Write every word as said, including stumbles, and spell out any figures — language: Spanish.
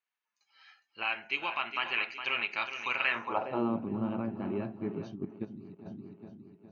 La antigua pantalla electrónica fue reemplazada por una gran calidad de resolución digital.